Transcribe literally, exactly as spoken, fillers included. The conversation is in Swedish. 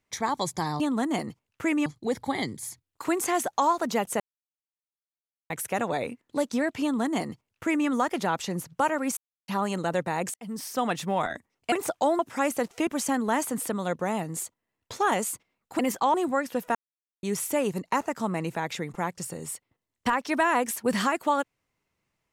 travel style, and linen. Premium with Quince. Quince has all the jet set getaway, like European linen, premium luggage options, buttery Italian leather bags, and so much more. And it's all priced at fifty percent less than similar brands. Plus, Quince only works with use safe and ethical manufacturing practices. Pack your bags with high quality.